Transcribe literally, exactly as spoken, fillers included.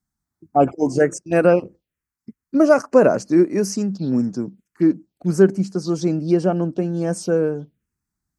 Michael Jackson era. Mas já reparaste, eu, eu sinto muito que, que os artistas hoje em dia já não têm essa.